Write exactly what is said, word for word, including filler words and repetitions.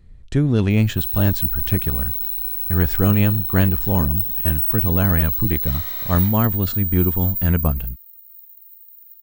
Two liliaceous plants in particular, Erythronium grandiflorum and Fritillaria pudica, are marvelously beautiful and abundant.